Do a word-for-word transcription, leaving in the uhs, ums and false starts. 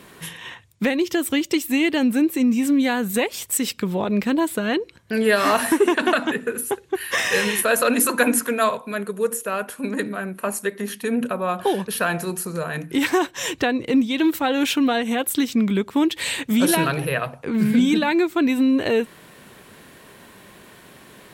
Wenn ich das richtig sehe, dann sind Sie in diesem Jahr sechzig geworden. Kann das sein? Ja, ja das, ich weiß auch nicht so ganz genau, ob mein Geburtsdatum in meinem Pass wirklich stimmt, aber oh. es scheint so zu sein. Ja, dann in jedem Falle schon mal herzlichen Glückwunsch. Wie das ist schon lange her. Wie lange von diesen... Äh,